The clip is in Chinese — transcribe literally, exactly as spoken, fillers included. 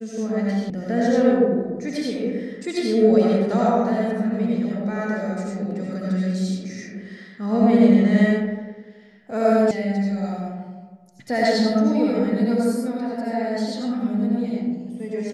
就说还挺的，但是我具体具体我也不知道，但是反正每年我爸都要去，我就跟着一起去。然后每年呢，呃，在这个在西塘住有一个那个寺庙，它在西塘旁边那个眼，所以就。